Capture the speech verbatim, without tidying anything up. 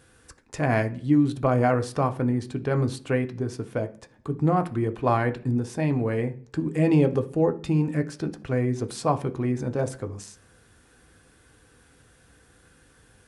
tag used by Aristophanes to demonstrate this effect could not be applied in the same way to any of the fourteen extant plays of Sophocles and Aeschylus.